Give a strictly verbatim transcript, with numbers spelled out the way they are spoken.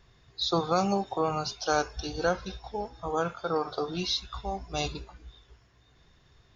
Su rango cronoestratigráfico abarca el Ordovícico medio.